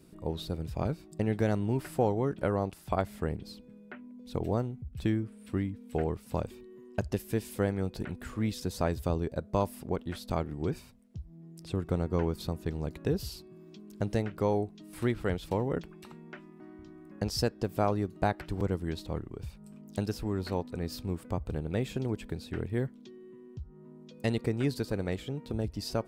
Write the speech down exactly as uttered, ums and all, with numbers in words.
zero seven five, and you're gonna move forward around five frames. So one, two, three, four, five. At the fifth frame, you want to increase the size value above what you started with. So we're gonna go with something like this, and then go three frames forward and set the value back to whatever you started with. And this will result in a smooth puppet animation, which you can see right here. And you can use this animation to make the sub